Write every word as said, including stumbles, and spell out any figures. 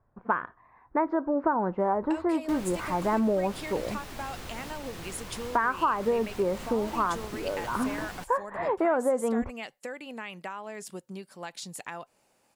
法。那这部分我觉得就是自己还在摸索，反正后来就是结束话题了啦。因为我最近。